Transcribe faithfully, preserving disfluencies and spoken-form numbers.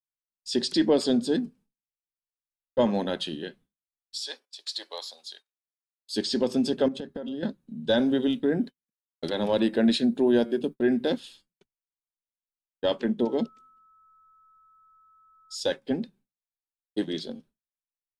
Sixty percent से कम होना चाहिए, इससे सिक्सटी परसेंट से सिक्सटी परसेंट से कम चेक कर लिया, देन वी विल प्रिंट। अगर हमारी कंडीशन ट्रू हो जाती है तो प्रिंट एफ, क्या प्रिंट होगा, सेकंड डिवीजन।